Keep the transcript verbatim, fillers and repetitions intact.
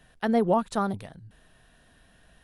and they walked on again.